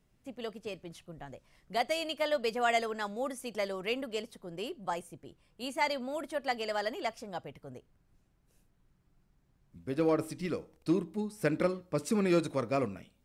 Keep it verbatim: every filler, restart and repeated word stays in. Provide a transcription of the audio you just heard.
వైసీపీలోకి చేర్పించుకుంటోంది. గత ఎన్నికల్లో బెజవాడలో ఉన్న మూడు సీట్లలో రెండు గెలుచుకుంది వైసీపీ. ఈసారి మూడు చోట్ల గెలవాలని లక్ష్యంగా పెట్టుకుంది. బెజవాడ సిటీలో తూర్పు, సెంట్రల్, పశ్చిమ నియోజకవర్గాలున్నాయి.